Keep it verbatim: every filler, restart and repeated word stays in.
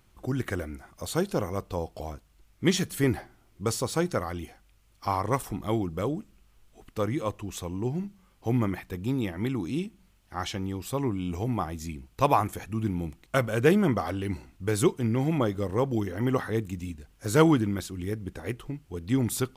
كل كلامنا أسيطر على التوقعات، مش أدفنها بس أسيطر عليها، أعرفهم أول بأول وبطريقة توصل لهم هم محتاجين يعملوا إيه عشان يوصلوا للي هم عايزينه، طبعا في حدود الممكن. أبقى دايما بعلمهم، بزق إنهم يجربوا ويعملوا حاجات جديدة، أزود المسؤوليات بتاعتهم واديهم ثقة